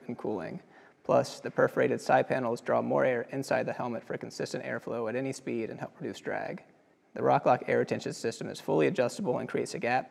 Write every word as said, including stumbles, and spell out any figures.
and cooling. Plus, the perforated side panels draw more air inside the helmet for consistent airflow at any speed and help reduce drag. The Rock-Lock air retention system is fully adjustable and creates a gap